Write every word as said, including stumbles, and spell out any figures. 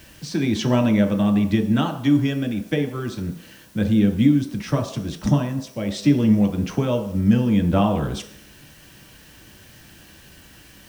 The city surrounding Avenatti did not do him any favors, and that he abused the trust of his clients by stealing more than twelve million dollars.